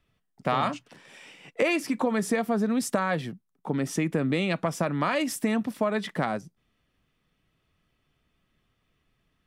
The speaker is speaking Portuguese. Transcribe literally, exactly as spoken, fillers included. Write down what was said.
tá? Entendi. Eis que comecei a fazer um estágio. Comecei também a passar mais tempo fora de casa.